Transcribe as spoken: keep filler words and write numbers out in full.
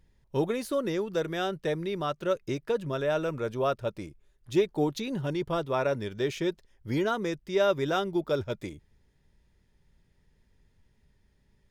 ઓગણીસસો નેવું દરમિયાન તેમની માત્ર એક જ મલયાલમ રજૂઆત હતી, જે કોચીન હનીફા દ્વારા નિર્દેશિત વીણા મેત્તિયા વિલાંગુકલ હતી.